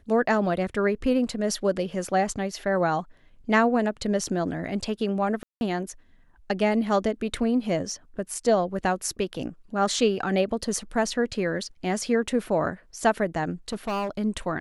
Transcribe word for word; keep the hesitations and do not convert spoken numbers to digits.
Lord Elmwood, after repeating to Miss Woodley his last night's farewell, now went up to Miss Milner, and taking one of her hands, again held it between his, but still without speaking, while she, unable to suppress her tears, as heretofore, suffered them to fall in torrents.